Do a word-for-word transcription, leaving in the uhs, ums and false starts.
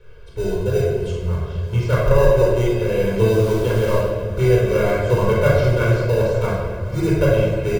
risponde, insomma, mi sa proprio che eh, lo, lo chiamerò per, insomma, per darci una risposta direttamente